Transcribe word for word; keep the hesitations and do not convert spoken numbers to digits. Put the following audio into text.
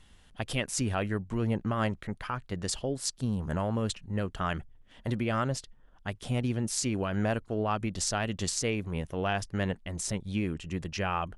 I can't see how your brilliant mind concocted this whole scheme in almost no time, and to be honest, I can't even see why Medical Lobby decided to save me at the last minute and sent you to do the job.